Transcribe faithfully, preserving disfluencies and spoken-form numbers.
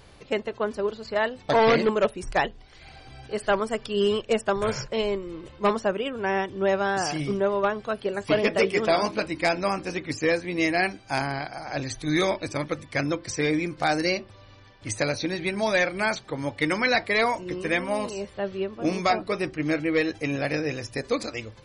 gente con seguro social okay. o número fiscal. Estamos aquí, estamos en, vamos a abrir una nueva, sí. un nuevo banco aquí en la Fíjate cuarenta y uno. Que estábamos platicando antes de que ustedes vinieran a, a, al estudio, estábamos platicando que se ve bien padre, instalaciones bien modernas, como que no me la creo sí, que tenemos un banco de primer nivel en el área del este, Tulsa, digo.